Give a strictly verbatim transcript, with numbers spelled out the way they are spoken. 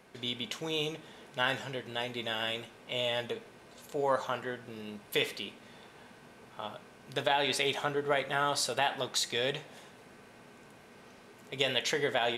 to be between nine hundred ninety-nine and four hundred fifty. Uh, the value is eight hundred right now, so that looks good. Again, the trigger value